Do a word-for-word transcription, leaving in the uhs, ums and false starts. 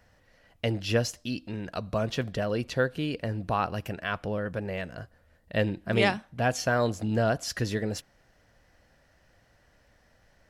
and just eaten a bunch of deli turkey and bought like an apple or a banana. And I mean, yeah. that sounds nuts because you're going to